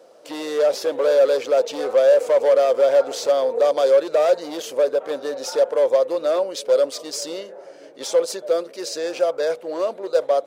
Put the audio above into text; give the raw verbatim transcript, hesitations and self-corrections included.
que a Assembleia Legislativa é favorável à redução da maioridade, isso vai depender de ser aprovado ou não, esperamos que sim, e solicitando que seja aberto um amplo debate